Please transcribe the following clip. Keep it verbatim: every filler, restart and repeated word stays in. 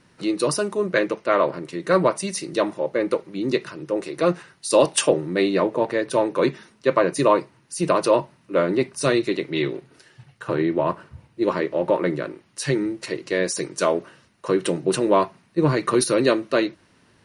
延咗新冠病毒大流行期間或之前任何病毒免疫行動期間所從未有過嘅壯舉，一百日之內施打咗兩億劑嘅疫苗。佢話呢個係我國令人稱奇嘅成就。佢仲補充話呢個係佢上任第